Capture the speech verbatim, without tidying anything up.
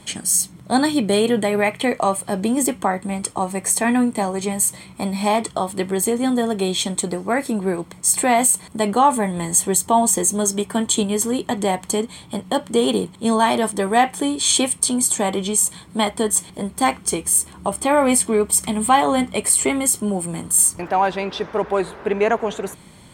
Ana Ribeiro, Director of A B I N's Department of External Intelligence and Head of the Brazilian Delegation to the Working Group, stressed that government's responses must be continuously adapted and updated in light of the rapidly shifting strategies, methods and tactics of terrorist groups and violent extremist movements. Então a gente propôs primeiro a construção